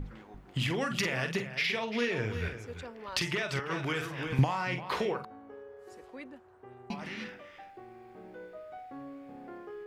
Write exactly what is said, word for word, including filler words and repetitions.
Your dead shall live, together with my corpse.